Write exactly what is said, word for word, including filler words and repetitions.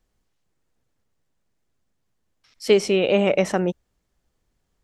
Sí, sí, es esa misma.